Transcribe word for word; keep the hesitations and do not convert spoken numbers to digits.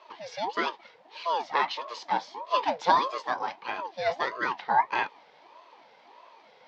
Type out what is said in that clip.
He seems like he's actually disgusting. You can tell he does not like Pam. He does not like her at